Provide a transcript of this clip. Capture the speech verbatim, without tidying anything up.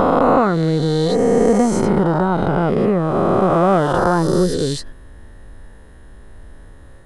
whiskers.